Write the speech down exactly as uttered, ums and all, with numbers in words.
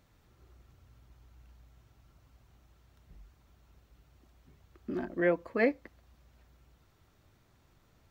Not real quick.